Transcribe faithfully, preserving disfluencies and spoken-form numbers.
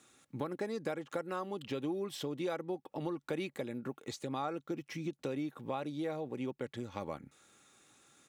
بۄنہٕ کَنہِ درٕج کرنہٕ آمُت جدول سعودی عربُک ام القری کیلنڈرُک استعمال کٔرِتھ چھُ یہِ تٲریخ واریٛاہَو ؤرۍیَو پٮ۪ٹھ ہاوان۔